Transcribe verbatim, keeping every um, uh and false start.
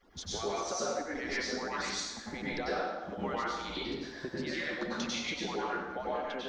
While some preparation work is being done more as needed, the D S M will continue to monitor